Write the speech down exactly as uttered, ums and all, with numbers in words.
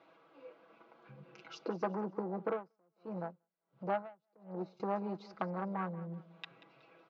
Что за глупый вопрос, Афина? Давай что-нибудь человеческое, нормальное.